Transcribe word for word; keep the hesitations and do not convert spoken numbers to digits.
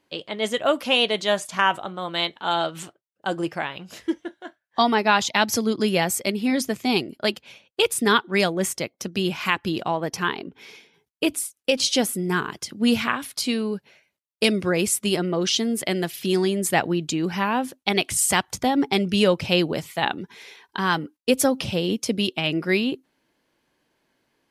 And is it okay to just have a moment of ugly crying? Oh my gosh, absolutely yes. And here's the thing, like, it's not realistic to be happy all the time. It's it's just not. We have to embrace the emotions and the feelings that we do have and accept them and be okay with them. Um, it's okay to be angry.